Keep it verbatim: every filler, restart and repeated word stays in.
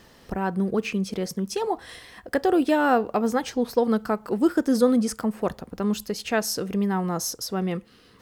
про одну очень интересную тему, которую я обозначила условно как выход из зоны дискомфорта, потому что сейчас времена у нас с вами